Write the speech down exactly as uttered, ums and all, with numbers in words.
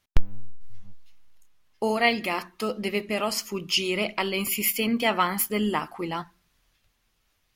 Ora il gatto deve però sfuggire alle insistenti avances dell'aquila.